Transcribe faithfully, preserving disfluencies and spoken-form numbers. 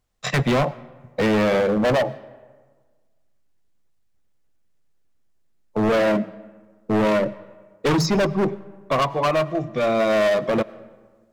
Très bien. Et euh, voilà. Ouais, ouais. Et aussi la bouffe. Par rapport à la bouffe, bah, bah, la